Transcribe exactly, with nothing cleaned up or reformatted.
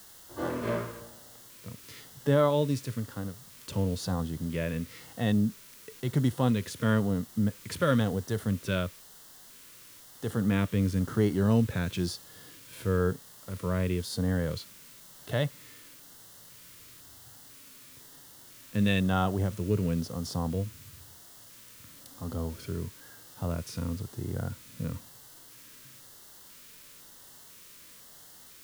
There are all these different kind of tonal sounds you can get, and and it could be fun to experiment experiment with different uh, different mappings and create your own patches for a variety of scenarios. Okay. And then uh, we have the Woodwinds Ensemble. I'll go through how that sounds with the uh, you know.